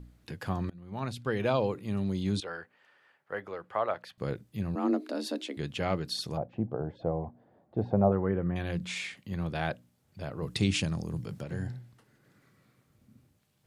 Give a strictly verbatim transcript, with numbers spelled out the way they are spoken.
to come, and we want to spray it out, you know, and we use our regular products, but, you know, Roundup does such a good job. It's a lot cheaper. So just another way to manage, you know, that, that rotation a little bit better.